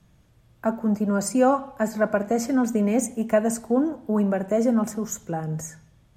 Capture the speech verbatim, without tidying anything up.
A continuació, es reparteixen els diners i cadascun ho inverteix en els seus plans.